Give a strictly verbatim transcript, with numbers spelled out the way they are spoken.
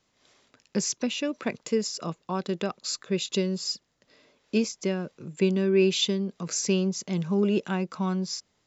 A special practice of Orthodox Christians is their veneration of saints and holy icons